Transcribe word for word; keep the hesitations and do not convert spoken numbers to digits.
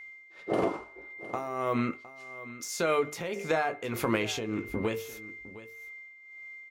Um, so take that information with with